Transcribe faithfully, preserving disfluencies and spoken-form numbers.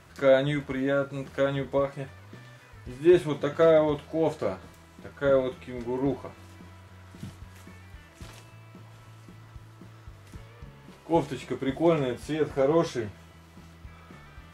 тканью, приятно тканью пахнет. Здесь вот такая вот кофта, такая вот кенгуруха. Кофточка прикольная, цвет хороший.